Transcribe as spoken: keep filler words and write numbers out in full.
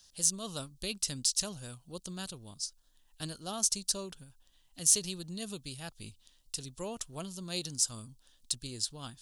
His mother begged him to tell her what the matter was, and at last he told her, and said he would never be happy till he brought one of the maidens home to be his wife.